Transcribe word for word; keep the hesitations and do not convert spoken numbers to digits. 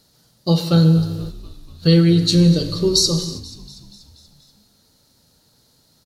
often vary during the course of